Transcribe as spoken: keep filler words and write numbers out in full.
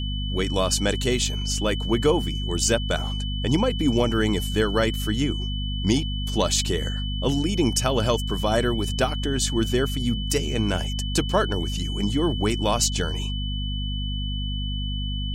weight loss medications like Wegovy or Zepbound. And you might be wondering if they're right for you. Meet PlushCare, a leading telehealth provider with doctors who are there for you day and night to partner with you in your weight loss journey.